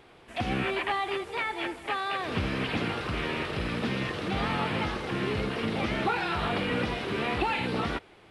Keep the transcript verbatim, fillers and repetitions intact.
Everybody's having fun. Now